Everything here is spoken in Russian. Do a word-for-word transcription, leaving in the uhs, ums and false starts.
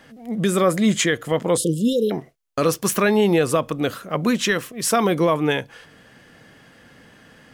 безразличие к вопросам веры, распространение западных обычаев и, самое главное,